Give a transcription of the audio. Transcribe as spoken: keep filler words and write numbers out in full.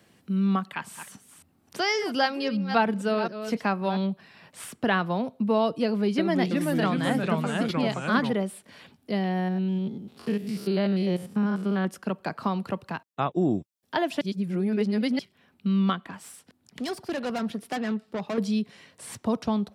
Makas. Co jest dla mnie bardzo ciekawą sprawą, bo jak wejdziemy na ich stronę, to faktycznie adres jest mcdonalds kropka com kropka a u, ale wszędzie w brzmieniu będzie być Makas. News, którego wam przedstawiam, pochodzi z początku